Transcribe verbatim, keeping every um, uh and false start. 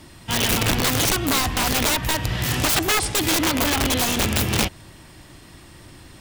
ng isang bata na dapat mas positive yung magulang nila yung nag-prepare.